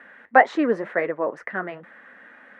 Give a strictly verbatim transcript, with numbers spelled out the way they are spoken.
but she was afraid of what was coming.